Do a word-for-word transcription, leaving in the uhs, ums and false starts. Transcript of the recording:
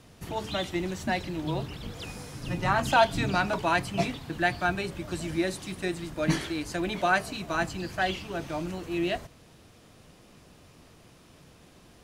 Fourth most venomous snake in the world. The downside to a mamba biting you, the black mamba, is because he rears two-thirds of his body into the air. So when he bites you, he bites you in the facial, abdominal area.